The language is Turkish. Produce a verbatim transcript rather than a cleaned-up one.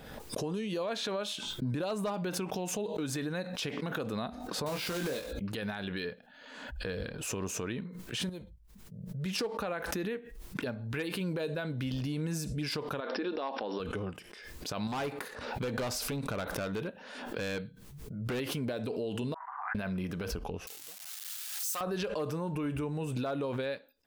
Konuyu yavaş yavaş biraz daha Better Call Saul özeline çekmek adına sana şöyle genel bir e, soru sorayım. Şimdi birçok karakteri, yani Breaking Bad'den bildiğimiz birçok karakteri daha fazla gördük. Mesela Mike ve Gus Fring karakterleri e, Breaking Bad'de olduğundan önemliydi Better Call Saul'da. Sadece adını duyduğumuz Lalo ve